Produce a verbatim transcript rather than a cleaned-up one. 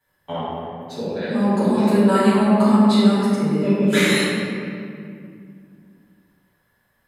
なんかほんとに何も感じなくて。